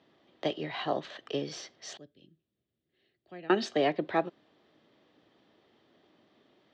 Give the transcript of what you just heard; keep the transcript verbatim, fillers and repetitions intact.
that your health is slipping. Quite honestly, I could probably